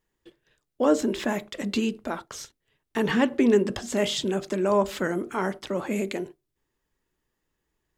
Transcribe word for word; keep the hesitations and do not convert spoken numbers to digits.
was in fact a deed box and had been in the possession of the law firm Arthur O'Hagan.